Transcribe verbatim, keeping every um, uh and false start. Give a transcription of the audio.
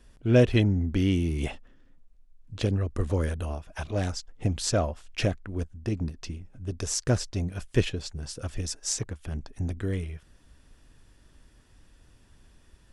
"Let him be." General Pervoyedov at last himself checked with dignity the disgusting officiousness of his sycophant in the grave.